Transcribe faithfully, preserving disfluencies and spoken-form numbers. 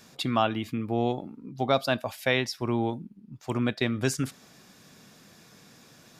optimal liefen? Wo, wo gab es einfach Fails, wo du, wo du mit dem Wissen